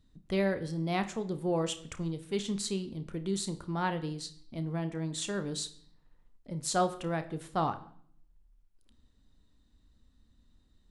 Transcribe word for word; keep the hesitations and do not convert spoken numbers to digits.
There is a natural divorce between efficiency in producing commodities and rendering service and self-directive thought.